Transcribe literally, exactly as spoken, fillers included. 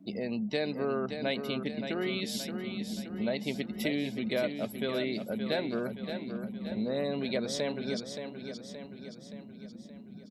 in Denver, nineteen fifty-threes, nineteen fifty-twos, we got a Philly, a Denver, and then we got a San Francisco.